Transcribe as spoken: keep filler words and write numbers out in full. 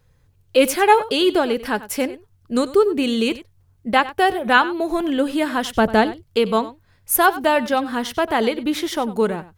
এছাড়াও এই দলে থাকছেন নতুন দিল্লির ডাক্তার রামমোহন লোহিয়া হাসপাতাল এবং সাফদারজং হাসপাতালের বিশেষজ্ঞরা।